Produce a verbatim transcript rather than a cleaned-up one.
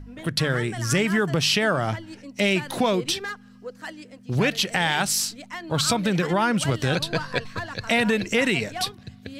Secretary Xavier Becerra a, quote, witch ass, or something that rhymes with it, and an idiot.